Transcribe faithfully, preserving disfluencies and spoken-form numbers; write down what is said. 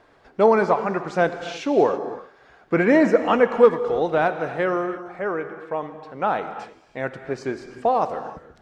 No one is one hundred percent sure, but it is unequivocal that the Herod from tonight, Antipas's father,